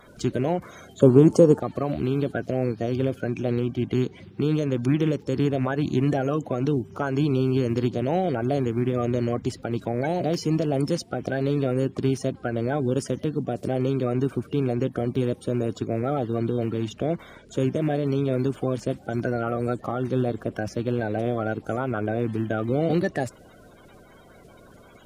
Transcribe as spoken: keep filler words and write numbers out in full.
வச்சுக்கணும். ஸோ விரித்ததுக்கப்புறம் நீங்கள் பார்த்தீங்கன்னா உங்கள் கைகளை ஃப்ரண்ட்டில் நீட்டிட்டு நீங்கள் இந்த வீடியோவில் தெரிகிற மாதிரி இந்த அளவுக்கு வந்து உட்காந்து நீங்கள் எந்திரிக்கணும். நல்லா இந்த வீடியோ வந்து நோட்டீஸ் பண்ணிக்கோங்க ரைஸ். இந்த லஞ்சஸ் பார்த்தீங்கன்னா நீங்கள் வந்து த்ரீ செட் பண்ணுங்கள். ஒரு செட்டுக்கு பார்த்தீங்கன்னா நீங்கள் வந்து ஃபிஃப்டீன்லேருந்து டுவெண்ட்டி ரெப்ஸ் வந்து வச்சுக்கோங்க. அது வந்து உங்கள் இஷ்டம். ஸோ இதே மாதிரி நீங்கள் வந்து ஃபோர் செட் பண்ணுறதுனால உங்கள் கால்களில் இருக்க தசைகள் நல்லாவே வளர்க்கலாம், நல்லாவே பில்ட் ஆகும். உங்கள் தஸ்